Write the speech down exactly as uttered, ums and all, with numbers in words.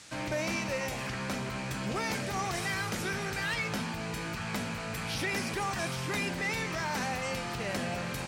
Baby, we're going out tonight. She's gonna treat me right, yeah.